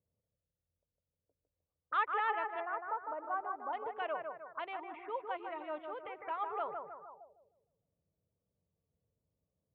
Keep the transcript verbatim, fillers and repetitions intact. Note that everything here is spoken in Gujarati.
આટલા રક્ષણાત્મક બનવાનું બંધ કરો અને હું શું કહી રહ્યો છું તે સાંભળો.